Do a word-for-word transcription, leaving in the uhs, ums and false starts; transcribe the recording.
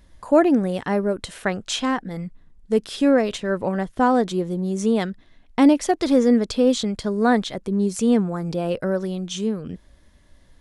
Accordingly, I wrote to Frank Chapman, the curator of ornithology of the museum, and accepted his invitation to lunch at the museum one day early in June.